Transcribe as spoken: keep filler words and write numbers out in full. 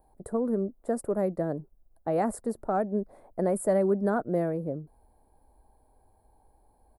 I told him just what I'd done. I asked his pardon, and I said I would not marry him.